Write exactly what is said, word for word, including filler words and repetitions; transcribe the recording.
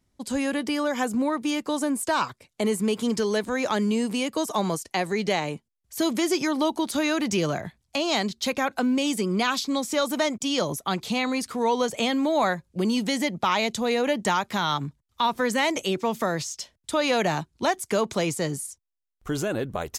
Toyota dealer has more vehicles in stock and is making delivery on new vehicles almost every day. So visit your local Toyota dealer and check out amazing national sales event deals on Camrys, Corollas, and more when you visit buy a toyota dot com. Offers end April first. Toyota, let's go places. Presented by